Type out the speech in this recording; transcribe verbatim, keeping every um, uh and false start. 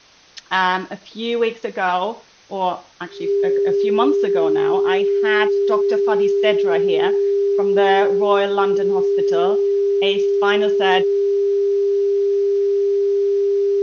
um, a few weeks ago, or actually a, a few months ago now, I had Doctor Fadi Sedra here from the Royal London Hospital, a spinal surgeon.